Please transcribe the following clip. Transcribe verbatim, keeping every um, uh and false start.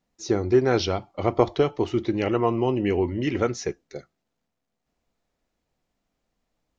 Sébastien Denaja, rapporteur, pour soutenir l'amendement numéro mille vingt-sept.